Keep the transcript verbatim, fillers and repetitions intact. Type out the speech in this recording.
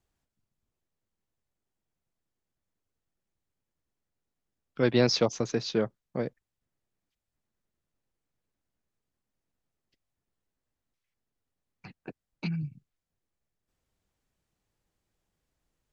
Oui, bien sûr, ça c'est sûr. Oui,